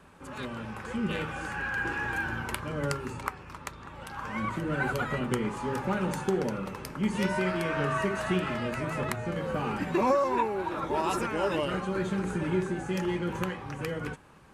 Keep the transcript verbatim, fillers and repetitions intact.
Two hits, no errors, and two runners left on base. Your final score, U C San Diego sixteen, Azusa Pacific five. Oh, well, that's a good one. Congratulations to the U C San Diego Tritons. They are the